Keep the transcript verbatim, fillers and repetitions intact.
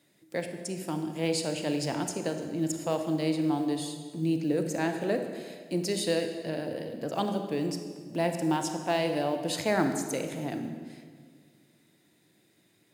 perspectief van resocialisatie, dat in het geval van deze man dus niet lukt eigenlijk. Intussen, uh, dat andere punt, blijft de maatschappij wel beschermd tegen hem.